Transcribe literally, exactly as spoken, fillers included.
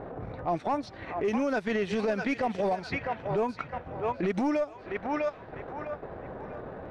en France, et nous on a fait les Jeux Olympiques en Provence. Donc les boules, les boules.